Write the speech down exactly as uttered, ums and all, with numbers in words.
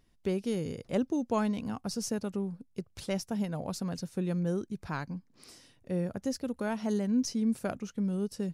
begge albuebøjninger, og så sætter du et plaster henover, som altså følger med i pakken. Øh, og det skal du gøre halvanden time, før du skal møde til